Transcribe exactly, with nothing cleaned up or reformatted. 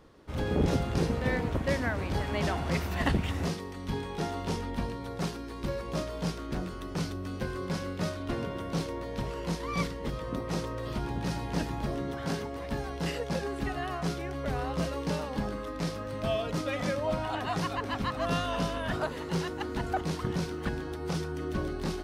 They're, they're Norwegian, they don't wave back.